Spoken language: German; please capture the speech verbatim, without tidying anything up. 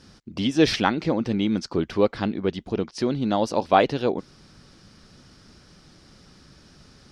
Diese schlanke Unternehmenskultur kann über die Produktion hinaus auch weitere